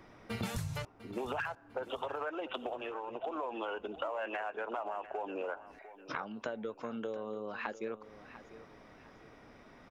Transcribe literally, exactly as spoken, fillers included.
ብዙሓት ዝቕርበለይ ጽቡቕ ነይሩ ንኩሎም ድምፃውያን ናይ ሃገርና ማሃብክዎም ነይረ ዓሙታ ዶ ኮንዶ ሓፂሩ